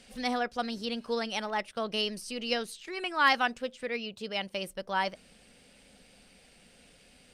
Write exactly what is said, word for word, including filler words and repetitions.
From the Hiller Plumbing, Heating, Cooling, and Electrical Game Studios, streaming live on Twitch, Twitter, YouTube, and Facebook Live.